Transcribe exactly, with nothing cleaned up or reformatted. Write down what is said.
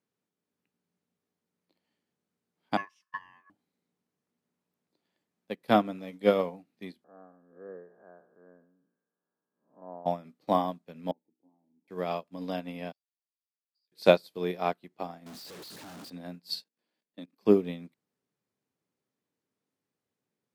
They come and they go, these all and plump and multiplying throughout millennia, successfully occupying six continents, including